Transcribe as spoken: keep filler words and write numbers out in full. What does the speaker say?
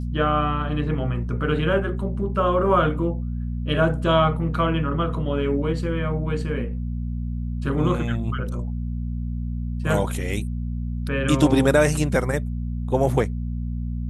ya en ese momento, pero si era desde el computador o algo, era ya con cable normal, como de U S B a U S B, según lo que me Mm, acuerdo, ¿cierto? ok. ¿Y tu Pero primera vez en internet? ¿Cómo fue?